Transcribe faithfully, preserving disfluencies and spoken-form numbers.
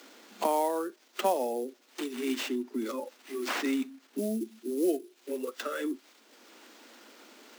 are tall in Haitian Creole. You'll say oo, wo one more time.